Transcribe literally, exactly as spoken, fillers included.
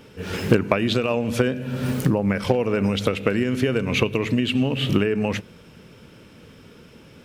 El país de la ONCE, lo mejor de nuestra experiencia, de nosotros mismos, le hemos